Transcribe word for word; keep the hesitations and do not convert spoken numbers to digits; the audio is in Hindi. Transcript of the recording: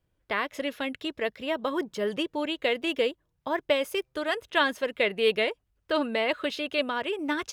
टैक्स रिफंड की प्रक्रिया बहुत जल्दी पूरी कर दी गई और पैसे तुरंत ट्रांसफ़र कर दिए गए तो मैं खुशी के मारे नाचने